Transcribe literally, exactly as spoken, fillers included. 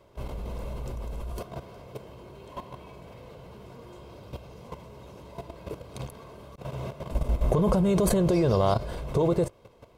この亀戸線というのは東武鉄